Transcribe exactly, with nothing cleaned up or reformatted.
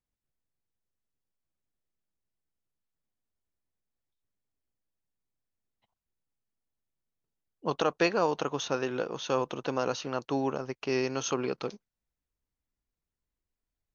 Otra pega, otra cosa de la- o sea, otro tema de la asignatura, de que no es obligatorio.